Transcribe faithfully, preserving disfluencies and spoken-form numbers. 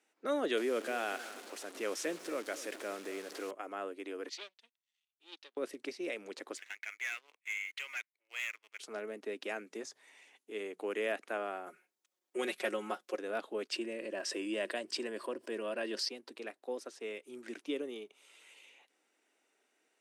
No, yo vivo acá por Santiago Centro, acá cerca donde vive nuestro amado y querido presidente. Y te puedo decir que sí, hay muchas cosas que han cambiado. Eh, yo me acuerdo personalmente de que antes eh, Corea estaba un escalón más por debajo de Chile, era, se vivía acá en Chile mejor, pero ahora yo siento que las cosas se invirtieron y